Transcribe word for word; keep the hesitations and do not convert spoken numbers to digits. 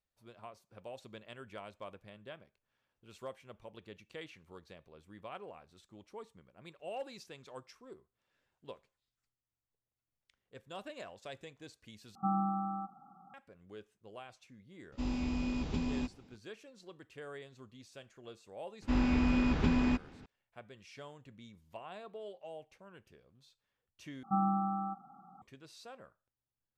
have also been energized by the pandemic. The disruption of public education, for example, has revitalized the school choice movement. I mean, all these things are true. Look, if nothing else, I think this piece has happened with the last two years is the positions libertarians or decentralists or all these have been shown to be viable alternatives to, to the center.